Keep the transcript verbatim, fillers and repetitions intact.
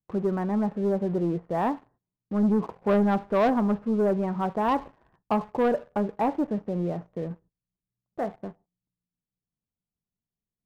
hogy ő már nem lesz az életed része, mondjuk holnaptól, ha most húzol egy ilyen határt, akkor az elképesztően ijesztő. Persze.